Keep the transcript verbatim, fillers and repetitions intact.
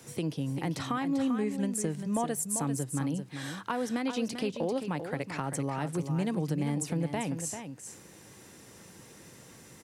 thinking, and timely movements of modest sums of money, I was managing to keep all of my credit cards alive with minimal demands from the banks.